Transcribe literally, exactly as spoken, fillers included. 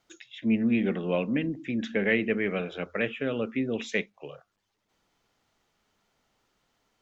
disminuí gradualment fins que gairebé va desaparèixer a la fi del segle.